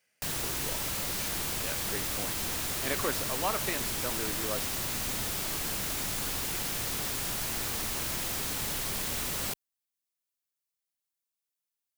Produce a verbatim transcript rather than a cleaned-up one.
Yeah, great point. And of course, a lot of fans don't really realize.